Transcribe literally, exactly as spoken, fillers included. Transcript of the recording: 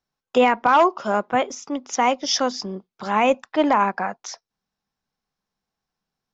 Der Baukörper ist mit zwei Geschossen breit gelagert.